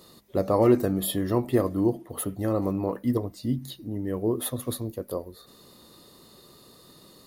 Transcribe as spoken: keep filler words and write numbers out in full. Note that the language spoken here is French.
La parole est à Monsieur Jean-Pierre Door, pour soutenir l'amendement identique numéro cent soixante-quatorze.